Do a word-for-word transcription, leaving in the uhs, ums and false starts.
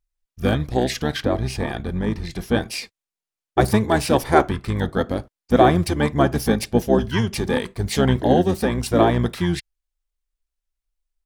Then Paul stretched out his hand and made his defense. "I think myself happy, King Agrippa, that I am to make my defense before you today concerning all the things that I am accused